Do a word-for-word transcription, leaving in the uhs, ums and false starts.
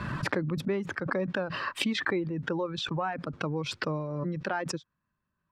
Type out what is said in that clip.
Как бы у тебя есть какая-то фишка или ты ловишь вайб от того, что не тратишь.